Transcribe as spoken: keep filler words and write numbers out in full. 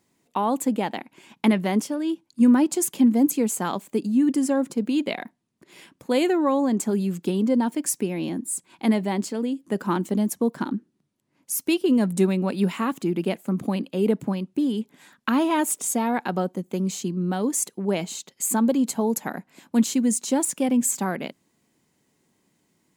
all together, and eventually you might just convince yourself that you deserve to be there. Play the role until you've gained enough experience, and eventually the confidence will come. Speaking of doing what you have to to get from point A to point B, I asked Sarah about the things she most wished somebody told her when she was just getting started.